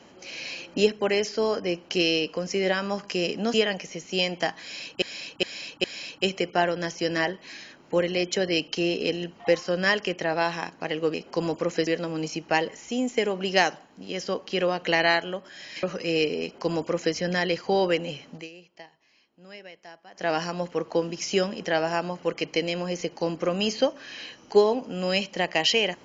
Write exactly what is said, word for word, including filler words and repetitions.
Y es por eso de que consideramos que no quieran que se sienta este paro nacional, por el hecho de que el personal que trabaja para el gobierno como gobierno municipal, sin ser obligado, y eso quiero aclararlo, eh, como profesionales jóvenes de esta nueva etapa, trabajamos por convicción y trabajamos porque tenemos ese compromiso con nuestra carrera.